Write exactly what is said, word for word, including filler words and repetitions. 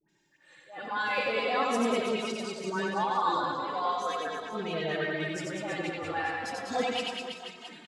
And my, it also takes my mom involves like her cleaning and everything, so we had to go back to like